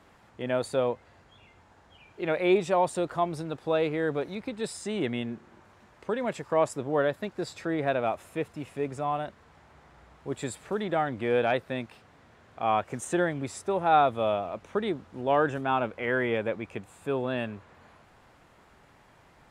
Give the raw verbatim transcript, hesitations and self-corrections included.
You know, so, you know, age also comes into play here, but you could just see, I mean, pretty much across the board, I think this tree had about fifty figs on it, which is pretty darn good, I think, uh, considering we still have a, a pretty large amount of area that we could fill in